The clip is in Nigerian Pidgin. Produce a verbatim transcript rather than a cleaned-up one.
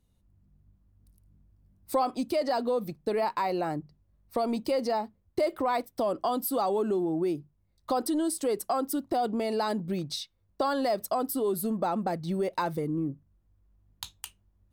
From Ikeja go Victoria Island. From Ikeja, take right turn onto Awolowo Way. Continue straight onto Third Mainland Bridge. Turn left onto Ozumba Mbadiwe Avenue.